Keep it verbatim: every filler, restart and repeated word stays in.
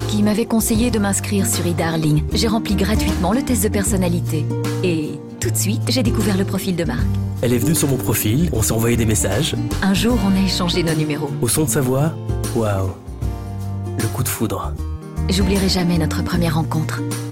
qui m'avait conseillé de m'inscrire sur eDarling. J'ai rempli gratuitement le test de personnalité. Et tout de suite, j'ai découvert le profil de Marc. Elle est venue sur mon profil, on s'est envoyé des messages. Un jour, on a échangé nos numéros. Au son de sa voix, waouh, le coup de foudre. J'oublierai jamais notre première rencontre.